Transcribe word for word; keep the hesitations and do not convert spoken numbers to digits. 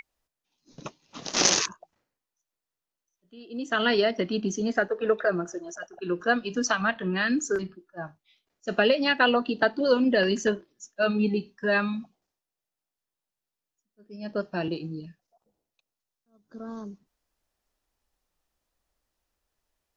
Jadi ini salah ya, jadi di sini satu kilogram maksudnya, satu kilogram itu sama dengan seribu gram. Sebaliknya kalau kita turun dari miligram, sepertinya terbalik ini ya. Gram.